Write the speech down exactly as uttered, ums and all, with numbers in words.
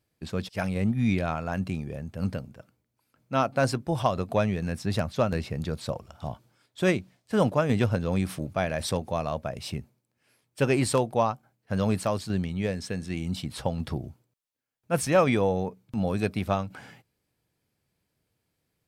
比如说蒋延玉啊、蓝鼎元等等的。那但是不好的官员呢，只想赚了钱就走了哈、哦，所以这种官员就很容易腐败来搜刮老百姓。这个一搜刮，很容易招致民怨，甚至引起冲突。那只要有某一个地方